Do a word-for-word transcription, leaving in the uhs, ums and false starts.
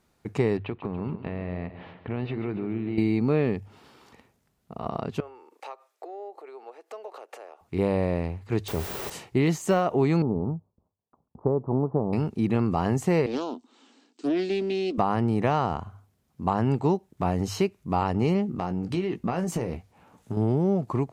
이렇게 조금 에, 그런 식으로 놀림을 어, 좀 받고 그리고 뭐 했던 것 같아요. 예, 그렇죠. 일사오육 님, 제 동생 이름 만세예요. 돌림이 만이라 만국, 만식, 만일, 만길, 만세. 오, 그렇군요.